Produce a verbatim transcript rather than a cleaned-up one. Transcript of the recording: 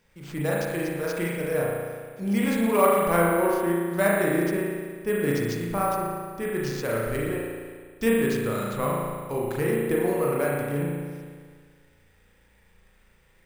i finanskrisen, hvad skete der der? En lille smule Occupy Wall Street, hvad blev det til? Det blev til Tea Party, det blev til Sarah Palin, det blev til Donald Trump. Okay, dæmonerne vandt igen.